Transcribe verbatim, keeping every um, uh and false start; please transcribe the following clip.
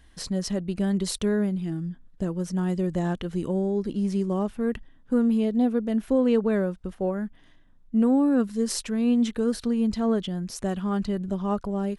Restlessness had begun to stir in him that was neither that of the old, easy Lawford, whom he had never been fully aware of before, nor of this strange ghostly intelligence that haunted the hawk-like,